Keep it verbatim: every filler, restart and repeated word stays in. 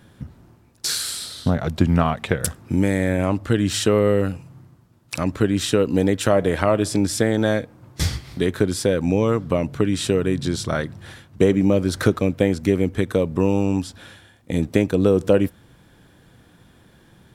Like, I do not care. Man, I'm pretty sure, I'm pretty sure, man, they tried their hardest into saying that. They could have said more, but I'm pretty sure they just like, baby mothers cook on Thanksgiving, pick up brooms, and think a little thirty